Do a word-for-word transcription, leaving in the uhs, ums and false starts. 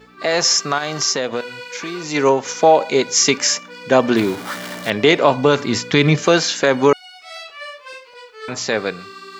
S nine seven three zero four eight six W and date of birth is twenty-first February two thousand seven.